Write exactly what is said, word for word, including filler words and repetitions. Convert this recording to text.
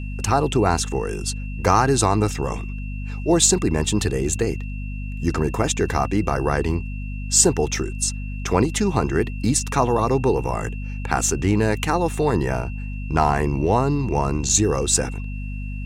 The title to ask for is God is on the Throne, or simply mention today's date. You can request your copy by writing Simple Truths, twenty-two hundred East Colorado Boulevard, Pasadena, California, nine one one zero seven.